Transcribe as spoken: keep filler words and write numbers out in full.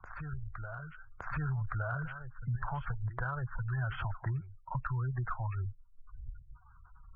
sur une plage, sur une plage, il prend sa guitare et se met à chanter, entouré d'étrangers.